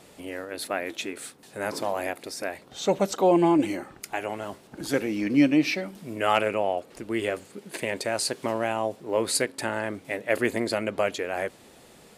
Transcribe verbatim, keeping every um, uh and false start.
here as fire chief, and that's all I have to say. So what's going on here? I don't know. Is it a union issue? Not at all. We have fantastic morale, low sick time, and everything's under budget. I have